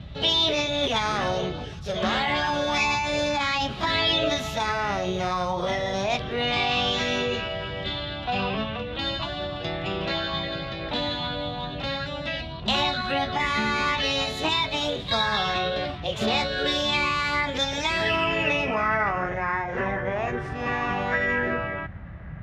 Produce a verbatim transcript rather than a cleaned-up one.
beating down. Tomorrow will I find the sun, or will it rain? Everybody's having fun, except me, I'm the lonely one. I live in shame.